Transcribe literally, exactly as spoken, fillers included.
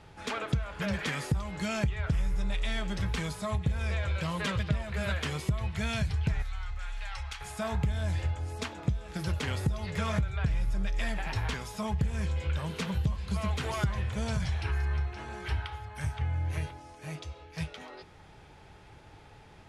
And it feels so good. Hands in the air if it feels so good. Don't give a damn cause it feels so good. So good. Cause it feels so good. Hands in the air if it feels so good. Don't give a fuck cause it feels so good. Hey, hey, hey, hey.